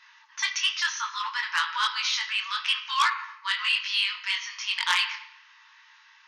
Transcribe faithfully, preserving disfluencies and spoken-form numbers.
to teach us a little bit about what we should be looking for when we view Byzantine Ike.